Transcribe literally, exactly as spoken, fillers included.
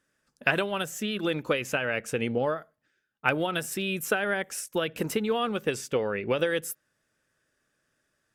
I don't want to see Lin Kuei Cyrax anymore. I want to see Cyrax like continue on with his story, whether it's